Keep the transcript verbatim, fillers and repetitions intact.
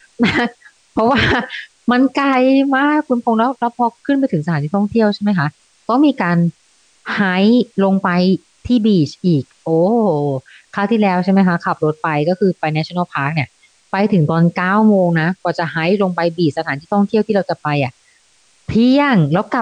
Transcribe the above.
เพราะว่ามันไกลมากคุณพงษ์แล้วแล้วพอขึ้นไปถึงสถานที่ท่องเที่ยวใช่ไหมคะก็มีการไฮค์ลงไปที่บีชอีกโอ้คราวที่แล้วใช่ไหมคะขับรถไปก็คือไป National Park เนี่ยไปถึงตอนเก้าโมงนะกว่าจะไฮค์ลงไปบีชสถานที่ท่องเที่ยวที่เราจะไปอ่ะเที่ยงแล้วกลับ